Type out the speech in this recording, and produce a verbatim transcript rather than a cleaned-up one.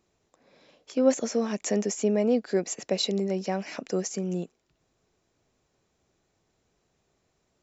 he was also heartened to see many groups especially the young help those in need